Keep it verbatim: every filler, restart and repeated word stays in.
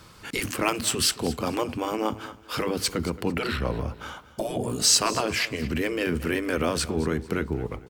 I francuskog amandmana Hrvatska ga podržava. O sadašnje vrijeme je vrijeme razgovora i pregovora.